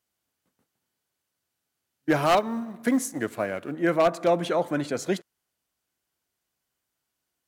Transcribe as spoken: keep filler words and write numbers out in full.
Wir haben Pfingsten gefeiert und ihr wart, glaube ich, auch, wenn ich das richtig